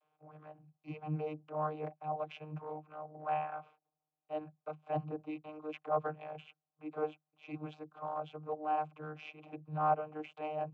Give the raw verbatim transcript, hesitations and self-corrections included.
women even made Doria Alexandrovna laugh, and offended the English governess, because she was the cause of the laughter she did not understand.